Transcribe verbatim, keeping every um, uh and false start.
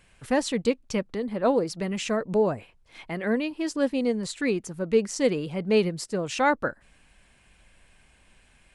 Professor Dick Tipton had always been a sharp boy, and earning his living in the streets of a big city had made him still sharper.